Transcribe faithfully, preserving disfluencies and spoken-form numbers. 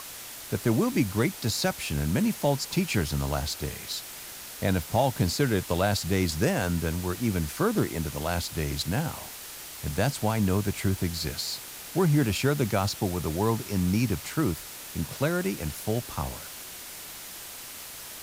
that there will be great deception and many false teachers in the last days. And if Paul considered it the last days then, then we're even further into the last days now. And that's why Know the Truth exists. We're here to share the gospel with a world in need of truth, in clarity and full power.